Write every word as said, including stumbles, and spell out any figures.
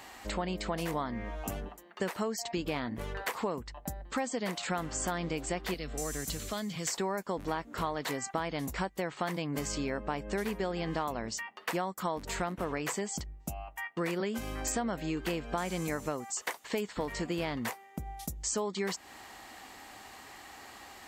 twenty twenty-one. The Post began, quote, President Trump signed executive order to fund historical black colleges. Biden cut their funding this year by thirty billion dollars. Y'all called Trump a racist? Really? Some of you gave Biden your votes, faithful to the end. Sold your